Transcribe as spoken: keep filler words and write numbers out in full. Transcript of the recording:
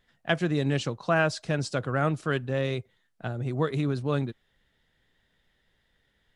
After the initial class, Ken stuck around for a day. Um, he worked, he was willing to